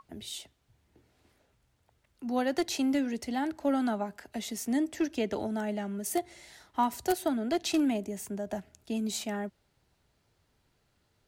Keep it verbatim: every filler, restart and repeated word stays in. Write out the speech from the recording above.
demiş. Bu arada Çin'de üretilen CoronaVac aşısının Türkiye'de onaylanması hafta sonunda Çin medyasında da geniş yer